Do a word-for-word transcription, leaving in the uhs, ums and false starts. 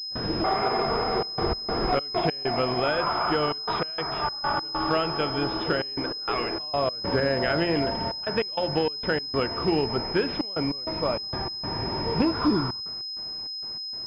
Okay, but let's go check the front of this train out. Oh, dang. I mean, I think all bullet trains look cool, but this one looks like... This is...